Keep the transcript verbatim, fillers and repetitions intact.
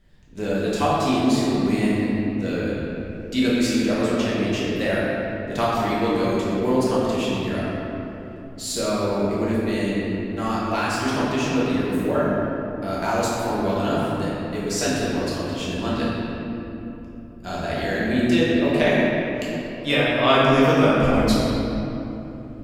The the top teams who win the D W C Guitar Wizard Championship there, the top three will go to the Worlds competition in Europe. So it would have been not last year's competition, but the year before. Uh, Alice performed well enough that it was sent to the Worlds competition in London uh, that year, and we did okay. Yeah, I believe at that point